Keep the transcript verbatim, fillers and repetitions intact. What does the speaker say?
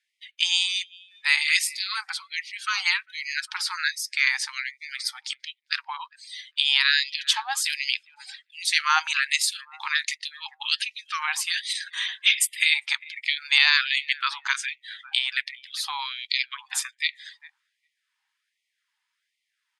Y de esto empezó a ver Free Fire con unas personas que se volvieron como su equipo del juego y eran dos chavas y un amigo. Uno se llamaba Milaneso, con el que tuvo otra controversia, este, que porque un día lo invitó a su casa y le propuso algo indecente.